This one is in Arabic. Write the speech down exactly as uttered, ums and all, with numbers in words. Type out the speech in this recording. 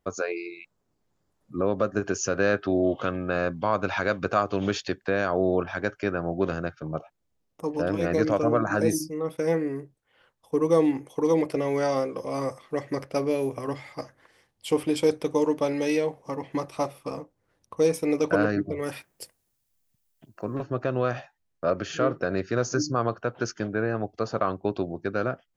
زي اللي هو بدلة السادات، وكان بعض الحاجات بتاعته، المشط بتاعه والحاجات كده موجودة هناك في المتحف. طب فاهم والله يعني دي جامد تعتبر أوي، الحديث. بحيث إن أنا فاهم خروجة خروجة متنوعة، اللي هو هروح مكتبة وهروح أشوف لي شوية تجارب علمية وهروح متحف. كويس إن ده كله في مكان ايوه، واحد. كله في مكان واحد. مم. فبالشرط يعني في ناس تسمع مكتبة اسكندرية مقتصرة عن كتب وكده، لا،